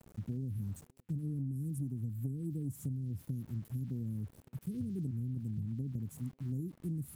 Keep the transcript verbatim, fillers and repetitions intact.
bowler hats, and it reminds me there's a very, very similar font in Cabaret. I can't remember the name of the number, but it's late in the